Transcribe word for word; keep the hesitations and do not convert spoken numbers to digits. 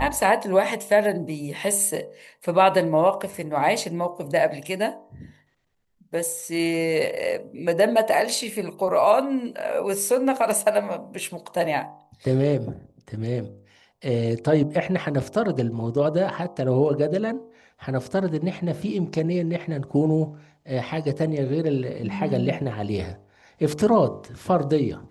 عارف ساعات الواحد فعلا بيحس في بعض المواقف انه عايش الموقف ده قبل كده. بس آه، ما دام ما اتقالش في القرآن آه، والسنة خلاص انا م- مش مقتنعة. تمام تمام. آه طيب احنا هنفترض الموضوع ده حتى لو هو جدلا. هنفترض ان احنا في امكانية ان احنا نكونوا آه حاجة تانية غير ال- الحاجة اللي مم. احنا عليها. افتراض فرضية.